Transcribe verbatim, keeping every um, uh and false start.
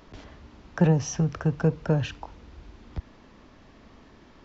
красотка какашку